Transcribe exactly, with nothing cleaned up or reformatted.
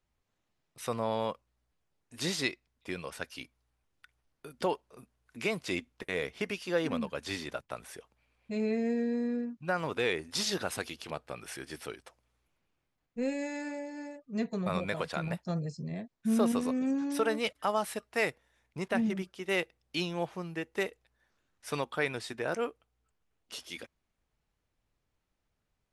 その、時事っていうのを先、と、現地行って響きがいいものうん。が時事だったんですよ。へえ、なので、時事が先決まったんですよ、実を言うと。へえ、猫のあの、方から猫ちゃんね。決まったんですね。うーそうそうそう。それん、に合わせて、似た響うん。きで韻を踏んでて、その飼い主であるキキが